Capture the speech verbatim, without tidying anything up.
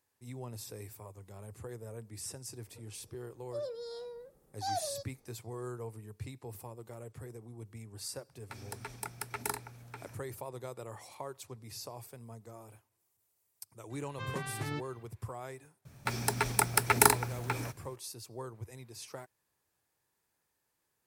you want to say, Father God. I pray that I'd be sensitive to your Spirit, Lord. As you speak this word over your people, Father God, I pray that we would be receptive, Lord. I pray, Father God, that our hearts would be softened, my God. That we don't approach this word with pride. I pray, Father God, we don't approach this word with any distraction.